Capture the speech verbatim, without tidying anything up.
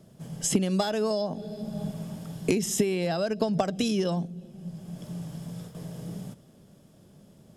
Sin embargo, ese haber compartido